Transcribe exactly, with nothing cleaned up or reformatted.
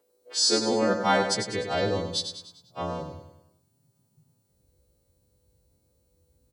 similar high ticket items. Um,